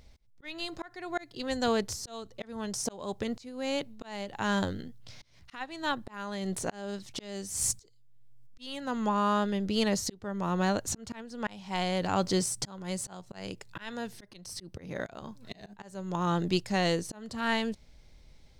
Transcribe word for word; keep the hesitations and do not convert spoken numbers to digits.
bringing Parker to work, even though it's so everyone's so open to it, but um, having that balance of just being the mom and being a super mom. I sometimes in my head I'll just tell myself like I'm a freaking superhero yeah. as a mom, because sometimes